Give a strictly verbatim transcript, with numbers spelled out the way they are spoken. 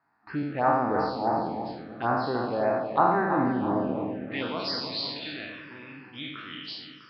P. L. responds, answered that under the new normal, there was a decrease